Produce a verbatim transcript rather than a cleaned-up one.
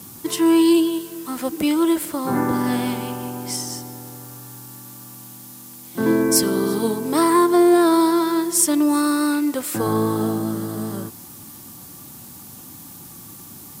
Dream of a beautiful place, so marvelous and wonderful.